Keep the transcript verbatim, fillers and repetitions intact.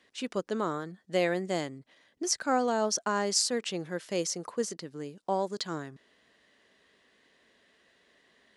She put them on, there and then, Miss Carlyle's eyes searching her face inquisitively all the time.